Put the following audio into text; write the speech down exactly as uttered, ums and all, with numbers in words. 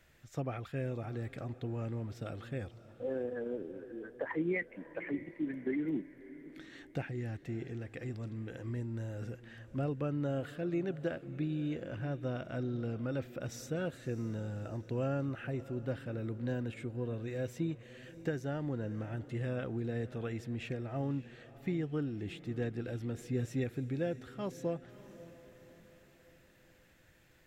صباح الخير عليك أنطوان ومساء الخير. أه تحياتي تحياتي من بيروت. تحياتي لك أيضا من ملبن. خلي نبدأ بهذا الملف الساخن أنطوان، حيث دخل لبنان الشغور الرئاسي تزامنا مع انتهاء ولاية الرئيس ميشيل عون في ظل اشتداد الأزمة السياسية في البلاد، خاصة